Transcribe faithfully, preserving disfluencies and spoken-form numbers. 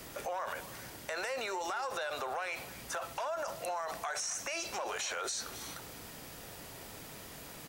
arm it. And then you allow them the right to unarm our state militias